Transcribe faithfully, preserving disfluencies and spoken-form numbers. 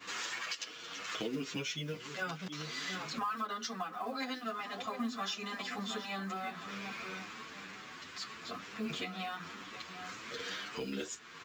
Trocknungsmaschine? Ja, das malen wir dann schon mal ein Auge hin, wenn meine Trocknungsmaschine nicht funktionieren will. So ein Pünktchen hier. Warum lässt